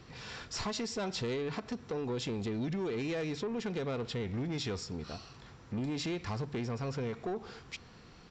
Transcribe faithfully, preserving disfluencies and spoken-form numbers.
사실상 제일 핫했던 것이 이제 의료 에이아이 솔루션 개발 업체의 루닛이었습니다. 루닛이 다섯 배 이상 상승했고